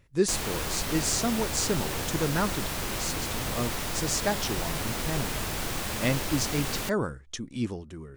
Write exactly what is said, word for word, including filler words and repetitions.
This force is somewhat similar to the mounted police system of Saskatchewan in Canada, and is a terror to evildoers.